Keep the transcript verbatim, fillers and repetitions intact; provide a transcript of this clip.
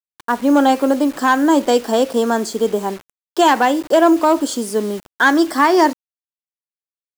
আপনি মনে হয় কোনোদিন খান নাই, তাই খাইয়ে খেয়ে মানসিরে দেখান। কে ভাই এরম কও কিসির জন্য? আমি খাই আর